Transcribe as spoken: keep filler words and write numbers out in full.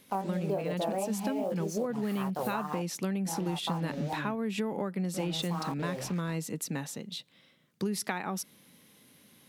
Learning Management System, an award-winning cloud-based learning solution that empowers your organization to maximize its message. Blue Sky also